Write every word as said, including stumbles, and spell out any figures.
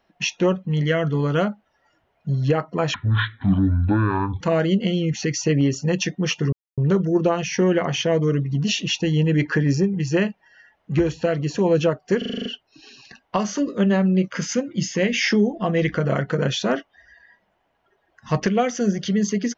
altmış dört milyar dolara yaklaşmış durumda. Yani tarihin en yüksek seviyesine çıkmış durumda. Buradan şöyle aşağı doğru bir gidiş işte yeni bir krizin bize göstergesi olacaktır. Asıl önemli kısım ise şu Amerika'da arkadaşlar. Hatırlarsanız iki bin sekiz